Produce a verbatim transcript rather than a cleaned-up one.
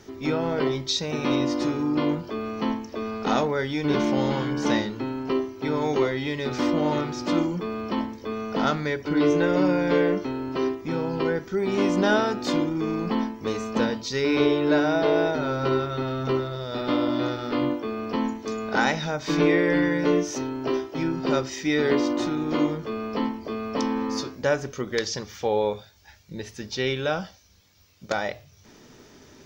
You're in chains too. I wear uniforms and you wear uniforms too. I'm a prisoner, you're a prisoner too, Mister Jailer. I have fears, you have fears too. So that's the progression for Mister Jailer by